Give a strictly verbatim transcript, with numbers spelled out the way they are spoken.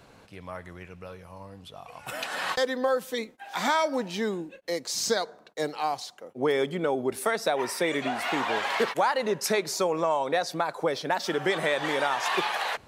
Get Margarita to blow your horns off. Eddie Murphy, how would you accept an Oscar? Well, you know, what first I would say to these people, why did it take so long? That's my question. I should have been had me an Oscar.